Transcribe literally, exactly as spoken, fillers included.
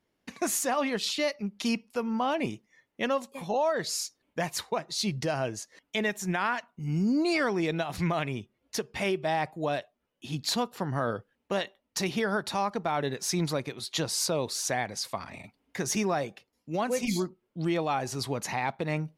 Sell your shit and keep the money. And of yeah. course, that's what she does. And it's not nearly enough money to pay back what he took from her. But to hear her talk about it, it seems like it was just so satisfying. Because he like, once Which, he re- realizes what's happening,